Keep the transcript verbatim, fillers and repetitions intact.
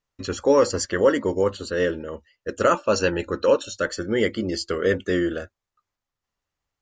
Valitsus koostaski volikogu otsuse eelnõu, et rahvaasemikud otsustaksid müüa kinnistu M T Üle.